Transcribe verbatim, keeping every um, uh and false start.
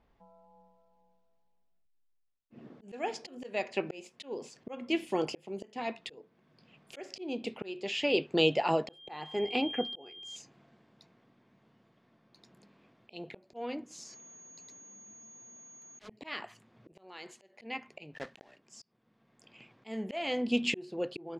The rest of the vector-based tools work differently from the type tool. First, you need to create a shape made out of path and anchor points. Anchor points and path, the lines that connect anchor points. And then you choose what you want